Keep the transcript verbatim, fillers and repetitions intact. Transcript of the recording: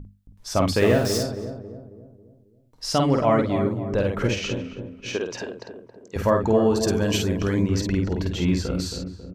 Some say yes. Some would argue that a Christian should attend. If our goal is to eventually bring these people to Jesus,